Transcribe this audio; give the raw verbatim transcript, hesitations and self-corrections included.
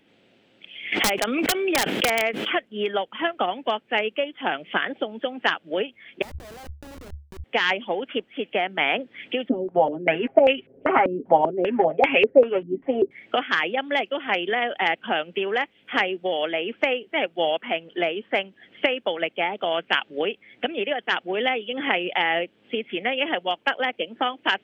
係咁，今日嘅七二六香港國際機場反送中集會有一個咧界好貼切嘅名，叫做和你飛，即係和你們一起飛嘅意思。個諧音咧都係咧誒強調咧係和理非，即係和平理性非暴力嘅一個集會。咁而呢個集會咧已經係誒事前咧已經係獲得咧警方發